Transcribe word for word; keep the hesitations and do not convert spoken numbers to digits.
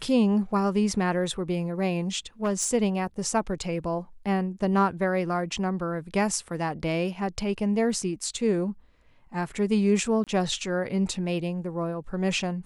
King, while these matters were being arranged, was sitting at the supper table, and the not very large number of guests for that day had taken their seats too, after the usual gesture intimating the royal permission.